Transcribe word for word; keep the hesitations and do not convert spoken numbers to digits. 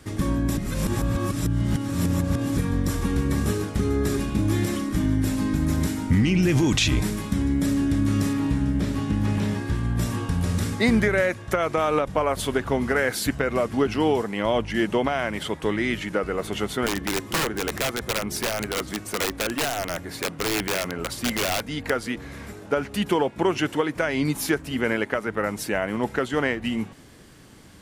Mille voci. In diretta dal Palazzo dei Congressi per la due giorni, oggi e domani, sotto l'egida dell'Associazione dei direttori delle case per anziani della Svizzera italiana, che si abbrevia nella sigla ADICASI, dal titolo Progettualità e iniziative nelle case per anziani, un'occasione di